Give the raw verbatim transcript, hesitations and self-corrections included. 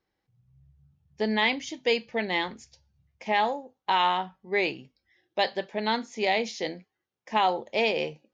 The name should be pronounced Kal-ah-ri, but the pronunciation Kal-eh